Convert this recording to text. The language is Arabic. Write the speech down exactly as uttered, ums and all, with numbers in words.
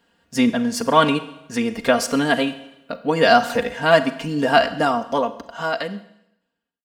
زي الأمن سبراني، زي الذكاء الاصطناعي وإلى آخره. هذه كلها لها طلب هائل